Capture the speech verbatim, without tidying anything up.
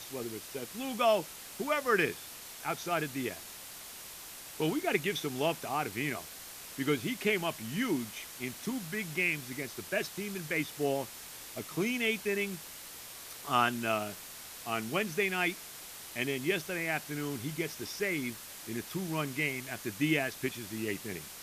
whether it's Seth Lugo, whoever it is, outside of Diaz. But we got to give some love to Ottavino because he came up huge in two big games against the best team in baseball. A clean eighth inning on uh, on Wednesday night, and then yesterday afternoon he gets the save in a two-run game after Diaz pitches the eighth inning.